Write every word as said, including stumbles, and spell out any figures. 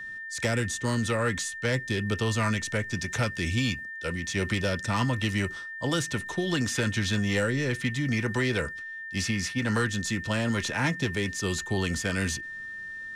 Scattered storms are expected, but those aren't expected to cut the heat. W T O P dot com will give you a list of cooling centers in the area if you do need a breather. D C's heat emergency plan, which activates those cooling centers,